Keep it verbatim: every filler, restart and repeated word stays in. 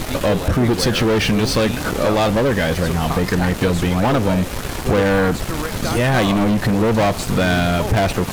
a prove-it situation, just like a lot of other guys right now, Baker Mayfield being one of them, where, yeah, you know, you can live off the past